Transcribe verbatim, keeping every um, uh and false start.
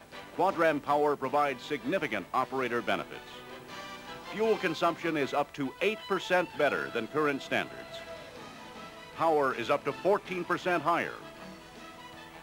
Quadram Power provides significant operator benefits. Fuel consumption is up to eight percent better than current standards. Power is up to fourteen percent higher.